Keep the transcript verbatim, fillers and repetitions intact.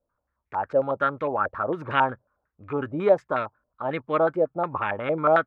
ताच्या मतान तो वाठारूच घाण, गर्दीय आसता आनी परत येतना भाडेंय मेळत